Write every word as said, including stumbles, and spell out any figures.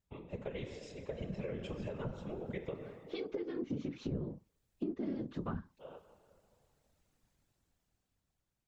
헷갈릴 수 있으니까 힌트를 주세요. 스무고개 떠는. 힌트 좀 주십시오. 힌트 줘봐.